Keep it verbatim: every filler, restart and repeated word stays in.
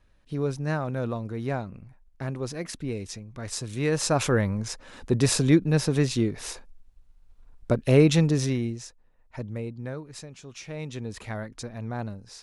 He was now no longer young, and was expiating by severe sufferings the dissoluteness of his youth. But age and disease had made no essential change in his character and manners.